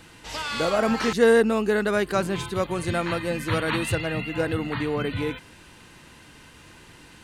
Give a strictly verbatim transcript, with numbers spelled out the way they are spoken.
Ndabaramukije nongera ndabaye ikaze inshuti bakunze na magenzi baradiyo Isanganiro mu kiganiro umudiho wa reggae